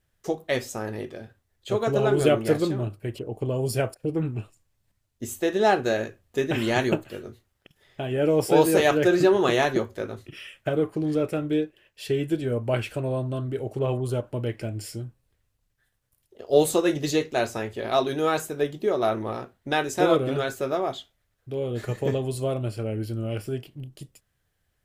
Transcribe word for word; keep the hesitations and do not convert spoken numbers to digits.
Çok efsaneydi. Çok Okula havuz hatırlamıyorum yaptırdın gerçi ama. mı? Peki okula havuz yaptırdın mı? İstediler de dedim yer yok dedim. Ha, yer olsaydı Olsa yapacaktım. yaptıracağım ama yer yok dedim. Her okulun zaten bir şeyidir ya, başkan olandan bir okula havuz yapma beklentisi. Olsa da gidecekler sanki. Al üniversitede gidiyorlar mı? Neredeyse her Doğru. üniversitede var. Doğru. Kapalı havuz var mesela biz üniversitede. Git,